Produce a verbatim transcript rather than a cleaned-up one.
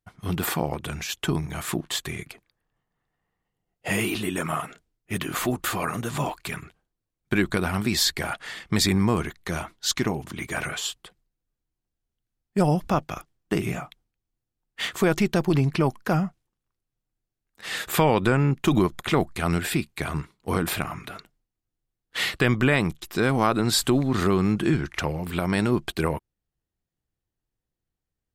under faderns tunga fotsteg. Hej lille man, är du fortfarande vaken? Brukade han viska med sin mörka, skrovliga röst. Ja, pappa, det är jag. Får jag titta på din klocka? Fadern tog upp klockan ur fickan och höll fram den. Den blänkte och hade en stor rund urtavla med en uppdrag.